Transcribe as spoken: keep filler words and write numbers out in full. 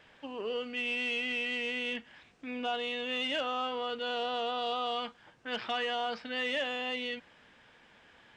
umi dari yavada hayas neyim